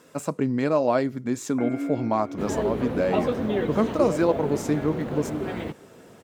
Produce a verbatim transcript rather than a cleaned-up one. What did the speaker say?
essa primeira live desse novo formato, dessa nova ideia. Eu quero trazê-la para você e ver o que, que você